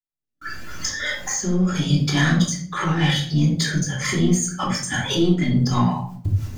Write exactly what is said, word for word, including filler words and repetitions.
So he jumped quietly into the face of the hidden door.